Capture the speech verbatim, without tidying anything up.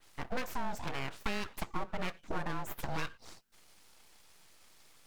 Muscles in our fat to open up portals to let